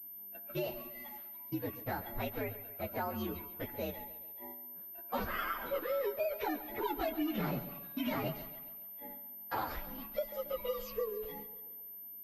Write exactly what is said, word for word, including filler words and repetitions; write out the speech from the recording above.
Yeah, good stuff, Piper. That's all you, but safe. Oh, come, come on, Piper, you got it. You got it. Oh, this is the best room.